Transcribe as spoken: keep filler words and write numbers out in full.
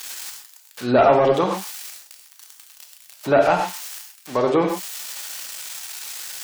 لا برضو، لا برضو،